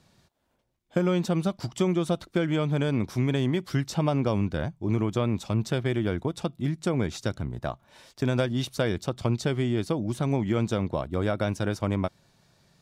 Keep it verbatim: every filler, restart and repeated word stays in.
헬로윈 참사 국정조사 특별위원회는 국민의힘이 불참한 가운데 오늘 오전 전체 회의를 열고 첫 일정을 시작합니다. 지난달 이십사일 첫 전체 회의에서 우상호 위원장과 여야 간사를 선임